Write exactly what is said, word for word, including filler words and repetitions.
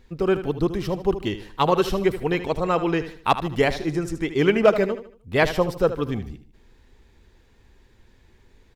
রূপান্তরের পদ্ধতি সম্পর্কে আমাদের সঙ্গে ফোনে কথা না বলে আপনি গ্যাস এজেন্সিতে এলেনই বা কেন? গ্যাস সংস্থার প্রতিনিধি।